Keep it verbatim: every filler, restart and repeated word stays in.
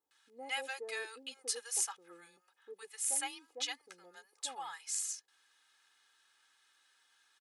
Never go into the supper room with the same gentleman twice.